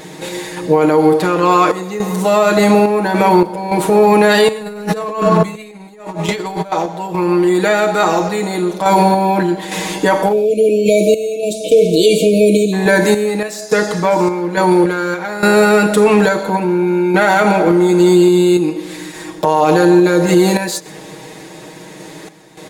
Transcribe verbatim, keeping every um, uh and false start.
ولو ترى إذ الظالمون موقوفون عند ربهم يرجع بعضهم إلى بعض القول يقول الذين استضعفوا للذين استكبروا لولا أنتم لكنا مؤمنين قال الذين